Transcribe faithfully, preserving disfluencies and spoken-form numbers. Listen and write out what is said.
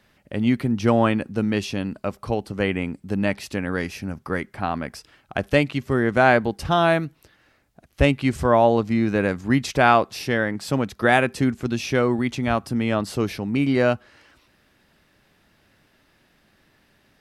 and you can join the mission of cultivating the next generation of great comics. I thank you for your valuable time. Thank you for all of you that have reached out, sharing so much gratitude for the show, reaching out to me on social media.